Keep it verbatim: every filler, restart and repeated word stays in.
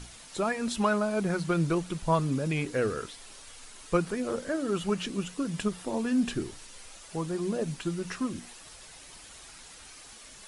Science, my lad, has been built upon many errors, but they are errors which it was good to fall into, for they led to the truth.